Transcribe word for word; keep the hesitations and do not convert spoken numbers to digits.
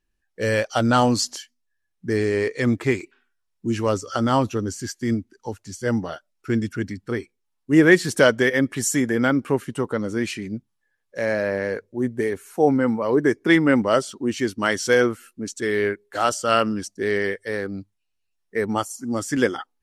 uh, announced the M K, which was announced on the sixteenth of December, twenty twenty-three. We registered the N P C, the non-profit organization, uh, with the four member, with the three members, which is myself, Mister Gasa, Mister Um, uh, Mas- Masilela.